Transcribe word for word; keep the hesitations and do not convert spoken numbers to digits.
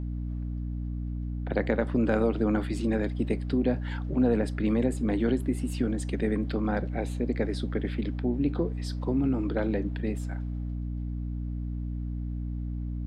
Para cada fundador de una oficina de arquitectura, una de las primeras y mayores decisiones que deben tomar acerca de su perfil público es cómo nombrar la empresa.